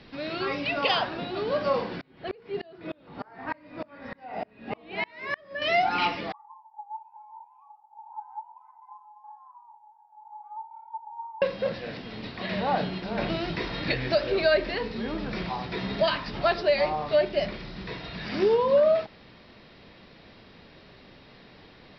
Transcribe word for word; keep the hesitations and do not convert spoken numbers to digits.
Moves? You got moves? Let me see those moves. How you doing today? Yeah, Liz. Can you go like this? Watch, watch Larry. Go like this. Woo!